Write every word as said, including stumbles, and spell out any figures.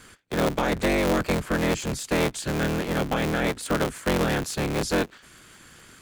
you know, by day working for nation states and then, you know, by night sort of freelancing? Is it,